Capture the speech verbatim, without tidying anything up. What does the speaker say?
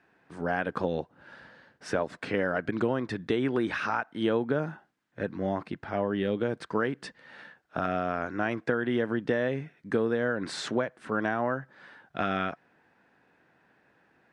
radical self-care. I've been going to daily hot yoga at Milwaukee Power Yoga. It's great. Uh, nine thirty every day. Go there and sweat for an hour. Uh,